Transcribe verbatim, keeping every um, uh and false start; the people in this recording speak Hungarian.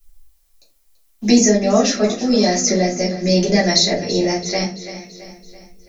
Bizonyos, hogy újjászületek még nemesebb életre.